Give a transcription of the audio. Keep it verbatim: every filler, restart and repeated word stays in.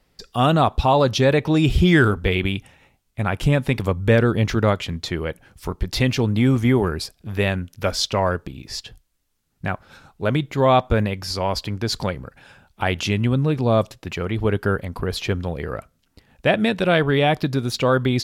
unapologetically here, baby. And I can't think of a better introduction to it for potential new viewers than The Star Beast. Now, let me drop an exhausting disclaimer. I genuinely loved the Jodie Whittaker and Chris Chibnall era. That meant that I reacted to The Star Beast